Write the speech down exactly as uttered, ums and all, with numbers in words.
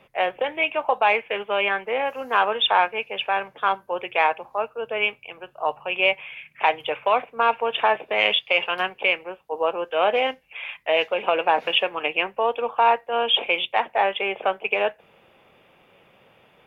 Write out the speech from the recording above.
زندگی خب برای سه روز آینده رو نوار شرقی کشور هم بود گرد و خاک رو داریم. امروز آبهای خلیج فارس مواج هستش. تهران هم که امروز غبار رو داره. گاهی حالا وزش ملایم باد رو خواهد داشت. هجده درجه سانتیگراد